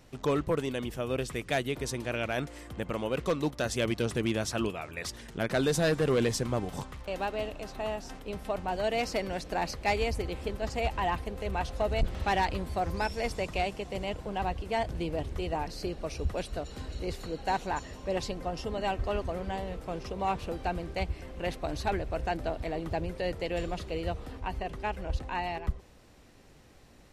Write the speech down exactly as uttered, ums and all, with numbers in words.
alcohol por dinamizadores de calle que se encargarán de promover conductas y hábitos de vida saludables. La alcaldesa de Teruel es Emma Buj. Eh, va a haber esos informadores en nuestras calles dirigiéndose a la gente más joven para informarles de que hay que tener una vaquilla divertida, sí, por supuesto, disfrutarla, pero sin consumo de alcohol, con un consumo absolutamente responsable. Por tanto, el Ayuntamiento de Teruel hemos querido acercarnos a